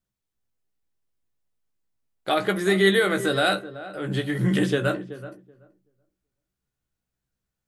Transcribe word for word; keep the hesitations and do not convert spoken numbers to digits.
Kanka bize geliyor mesela önceki gün geceden.